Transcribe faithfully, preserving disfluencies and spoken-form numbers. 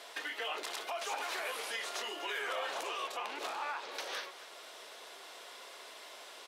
Be gone. I'll go again. One of these two will die.